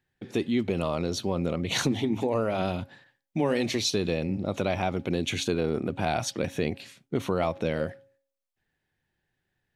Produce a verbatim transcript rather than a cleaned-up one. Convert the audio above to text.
that you've been on is one that I'm becoming more uh, more interested in. Not that I haven't been interested in it in the past, but I think if we're out there